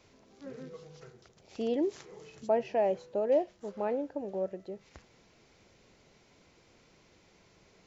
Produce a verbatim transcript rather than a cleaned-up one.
фильм большая история в маленьком городе